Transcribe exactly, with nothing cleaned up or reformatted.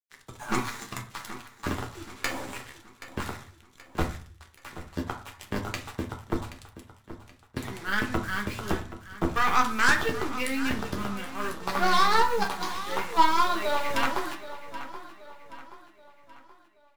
Imagine actually, bro, imagine getting employment or employment.